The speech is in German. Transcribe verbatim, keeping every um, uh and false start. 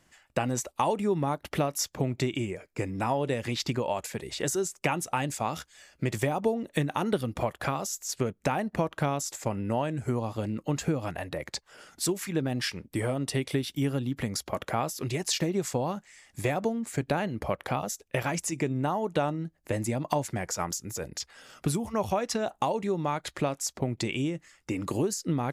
Dann ist audiomarktplatz punkt de genau der richtige Ort für dich. Es ist ganz einfach. Mit Werbung in anderen Podcasts wird dein Podcast von neuen Hörerinnen und Hörern entdeckt. So viele Menschen, die hören täglich ihre Lieblingspodcasts. Und jetzt stell dir vor, Werbung für deinen Podcast erreicht sie genau dann, wenn sie am aufmerksamsten sind. Besuch noch heute audiomarktplatz punkt de, den größten Markt